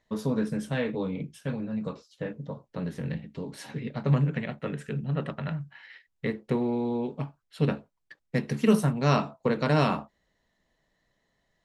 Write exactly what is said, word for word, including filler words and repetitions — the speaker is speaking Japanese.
そうですね、最後に、最後に何か聞きたいことあったんですよね。えっと、さ頭の中にあったんですけど、何だったかな。えっと、あ、そうだ。えっと、ヒロさんがこれから、